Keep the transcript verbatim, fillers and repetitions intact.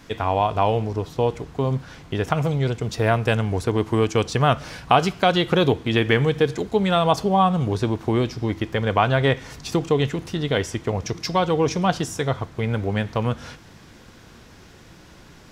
나와 나옴으로써 조금 이제 상승률은 좀 제한되는 모습을 보여주었지만 아직까지 그래도 이제 매물대를 조금이나마 소화하는 모습을 보여주고 있기 때문에 만약에 지속적인 쇼티지가 있을 경우 즉 추가적으로 슈마시스가 갖고 있는 모멘텀은